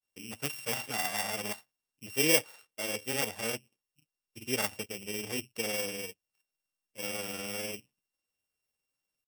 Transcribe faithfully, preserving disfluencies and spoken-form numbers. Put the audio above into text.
مسلسل عربي مثير فيها نهايات كتير على فكرة، زي نهاية آه، آه،